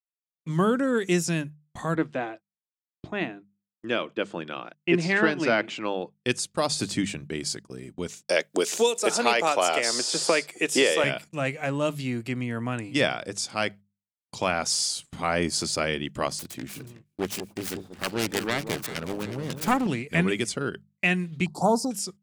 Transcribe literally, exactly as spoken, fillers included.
murder isn't part of that plan. No, definitely not. It's transactional. It's prostitution, basically. With with well, it's a it's honeypot scam. It's just like it's yeah, just like yeah. like I love you, give me your money. Yeah, it's high class, high society prostitution, mm-hmm. which is probably a good racket. It's kind of a win-win. Totally, nobody and, gets hurt. And because it's